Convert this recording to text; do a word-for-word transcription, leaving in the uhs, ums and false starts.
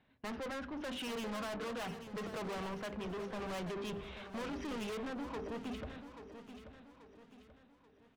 Na Slovensku sa šíri nová droga. Bez problémov sa k nej dostanú aj deti. Môžu si ju jednoducho kúpiť